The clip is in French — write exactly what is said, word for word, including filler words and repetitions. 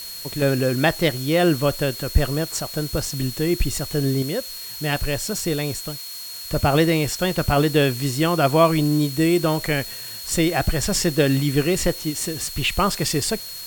Donc, le, le matériel va te, te permettre certaines possibilités puis certaines limites, mais après ça, c'est l'instinct. Tu as parlé d'instinct, tu as parlé de vision, d'avoir une idée. Donc, un, c'est, après ça, c'est de livrer cette... C'est, puis je pense que c'est ça